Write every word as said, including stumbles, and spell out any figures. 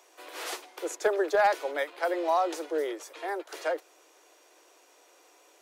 This timber jack will make cutting logs a breeze and protect